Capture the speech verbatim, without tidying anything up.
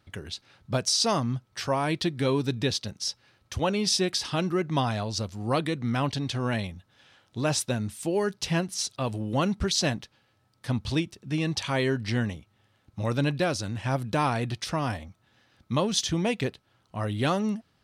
but some try to go the distance, twenty-six hundred miles of rugged mountain terrain. Less than four-tenths of one percent complete the entire journey. More than a dozen have died trying. Most who make it are young